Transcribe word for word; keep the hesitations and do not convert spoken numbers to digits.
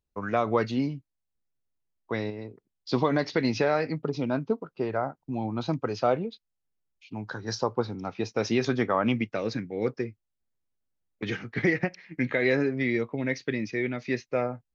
un lago allí. Fue, eso fue una experiencia impresionante porque era como unos empresarios. Yo nunca había estado pues en una fiesta así, eso llegaban invitados en bote. Pues yo nunca había, nunca había vivido como una experiencia de una fiesta